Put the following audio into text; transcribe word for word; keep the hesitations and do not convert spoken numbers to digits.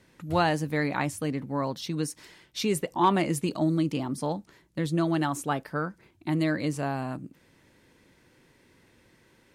was a very isolated world. She was, she is the, Amma is the only damsel. There's no one else like her. And there is a,